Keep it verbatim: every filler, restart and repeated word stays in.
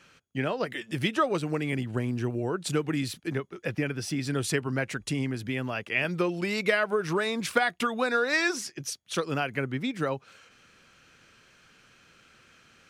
You know, like Vidro wasn't winning any range awards. Nobody's, you know, at the end of the season, no sabermetric team is being like, and the league average range factor winner is. It's certainly not going to be Vidro.